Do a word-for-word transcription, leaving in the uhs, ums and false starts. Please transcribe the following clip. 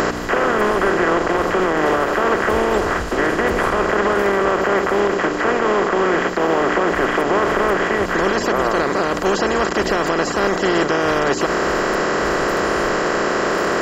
ولسه محترم په اوسني وخت کې چې افغانستان کې د اسلام